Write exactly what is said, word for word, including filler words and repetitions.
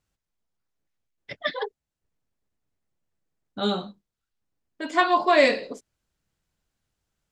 嗯，那他们会